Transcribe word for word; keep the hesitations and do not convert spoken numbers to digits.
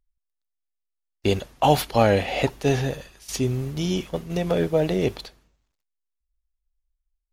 Den Aufprall hätte sie nie und nimmer überlebt.